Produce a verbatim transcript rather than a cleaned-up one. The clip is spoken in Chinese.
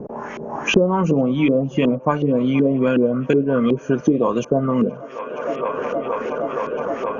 山东省沂源县发现沂源猿人被认为是最早的山东人。